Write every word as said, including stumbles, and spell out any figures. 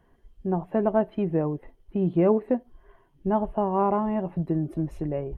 neɣ talɣa tibawt, tigawt neɣ taɣara iɣef d-nettmeslay.